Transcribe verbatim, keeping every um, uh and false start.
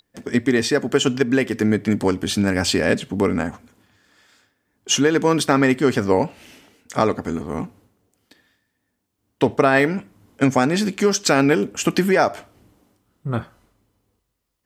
υπηρεσία που πες ότι δεν μπλέκεται με την υπόλοιπη συνεργασία, έτσι, που μπορεί να έχουν. Σου λέει λοιπόν στην Αμερική, όχι εδώ, άλλο καπέλο εδώ, το Prime εμφανίζεται και ως channel στο τι βι App. Ναι.